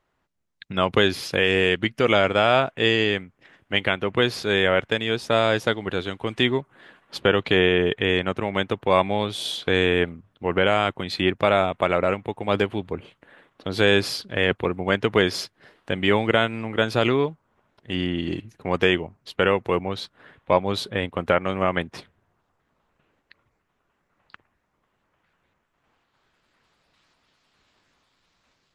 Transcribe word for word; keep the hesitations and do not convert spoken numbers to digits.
No, pues, eh, Víctor, la verdad, eh, me encantó pues eh, haber tenido esta, esta conversación contigo. Espero que eh, en otro momento podamos eh, volver a coincidir para, para hablar un poco más de fútbol. Entonces, eh, por el momento, pues, te envío un gran, un gran saludo y, como te digo, espero podemos, podamos eh, encontrarnos nuevamente.